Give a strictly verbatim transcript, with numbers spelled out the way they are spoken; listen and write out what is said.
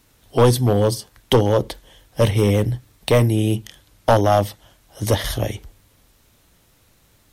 Oedd modd dod yr hen gen i olaf ddechrau.